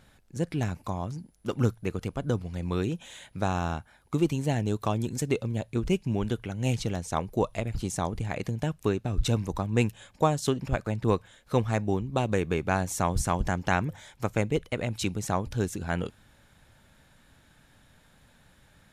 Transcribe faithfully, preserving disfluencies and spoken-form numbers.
rất là có động lực để có thể bắt đầu một ngày mới. Và quý vị thính giả nếu có những giai điệu âm nhạc yêu thích muốn được lắng nghe trên làn sóng của ép em chín sáu thì hãy tương tác với Bảo Trâm và Quang Minh qua số điện thoại quen thuộc không hai bốn ba bảy bảy ba sáu sáu tám tám và fanpage ép em chín sáu Thời sự Hà Nội.